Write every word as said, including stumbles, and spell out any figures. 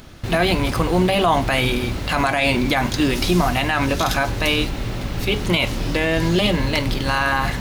แล้วอย่างนี้คุณอุ้มได้ลองไปทำอะไรอย่างอื่นที่หมอแนะนำหรือเปล่าครับไปฟิตเนสเดินเล่นเล่นกีฬา